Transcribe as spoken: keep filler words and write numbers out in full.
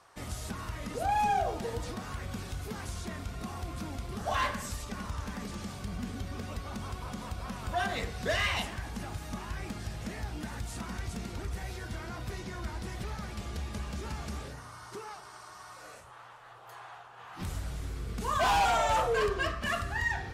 What? Run it back!